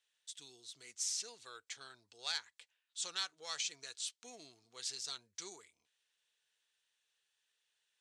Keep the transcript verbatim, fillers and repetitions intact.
Stools made Silver turn black, so not washing that spoon was his undoing.